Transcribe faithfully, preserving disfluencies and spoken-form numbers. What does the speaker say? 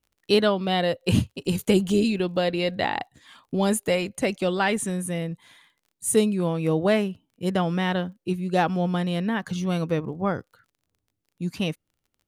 It don't matter if they give you the money or not. Once they take your license and send you on your way, it don't matter if you got more money or not, because you ain't gonna be able to work. You can't